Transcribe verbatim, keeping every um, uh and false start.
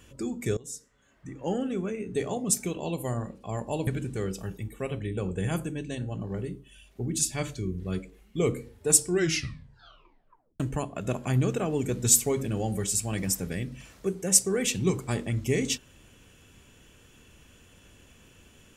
Two kills. The only way they almost killed all of our our all of our inhibitor turrets are incredibly low. They have the mid lane one already, but we just have to like look desperation. And pro that I know that I will get destroyed in a one versus one against the Vayne, but desperation. Look, I engage.